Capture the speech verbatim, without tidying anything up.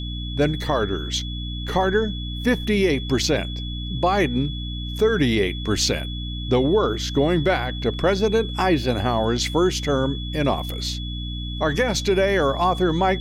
than Carter's. Carter, fifty-eight percent. Biden, thirty-eight percent. The worst going back to President Eisenhower's first term in office. Our guests today are author Mike